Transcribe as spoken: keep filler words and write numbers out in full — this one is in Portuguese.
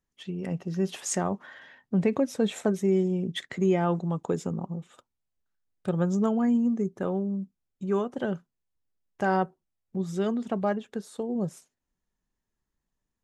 de a inteligência artificial não tem condições de fazer de criar alguma coisa nova. Pelo menos não ainda, então e outra, tá usando o trabalho de pessoas.